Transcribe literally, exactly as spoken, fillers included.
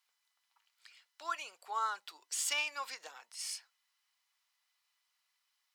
Por enquanto, sem novidades.